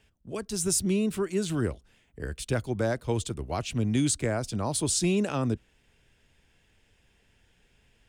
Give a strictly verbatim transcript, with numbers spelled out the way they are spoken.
What does this mean for Israel? Eric Steckelbeck, host of the Watchman newscast and also seen on the